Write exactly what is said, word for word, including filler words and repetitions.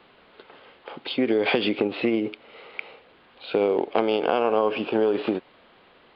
computer, as you can see. So, I mean, I don't know if you can really see